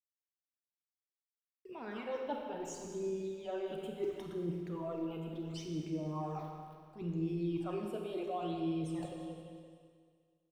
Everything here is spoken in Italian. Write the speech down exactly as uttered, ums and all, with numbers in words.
Ma in realtà penso di averti detto tutto in linea di principio, quindi fammi sapere poi se